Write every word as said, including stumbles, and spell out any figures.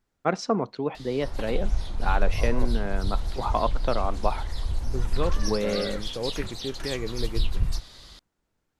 مرسى مطروح ديت رايقة اه، علشان آه، مفتوحة أكتر على البحر. بالظبط، و فالشواطئ كتير فيها جميلة جدا.